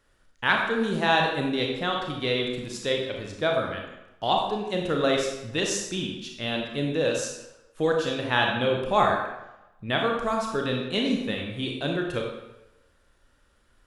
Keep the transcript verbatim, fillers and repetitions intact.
After he had in the account he gave to the state of his government often interlaced this speech, and in this fortune had no part, never prospered in anything he undertook.